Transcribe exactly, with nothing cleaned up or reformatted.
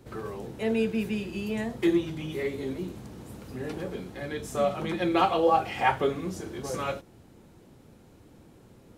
girl. M E B B E N? M E B A N E. Mary Bevan. And it's, uh, I mean, and not a lot happens. It's right. not...